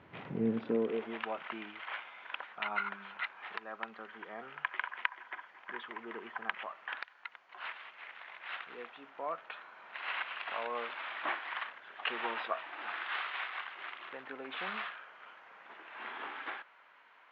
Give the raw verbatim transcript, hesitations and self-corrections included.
Yeah, so if we bought the um, eleven thirty M, this will be the Ethernet port. U S B port, power cable slot, ventilation,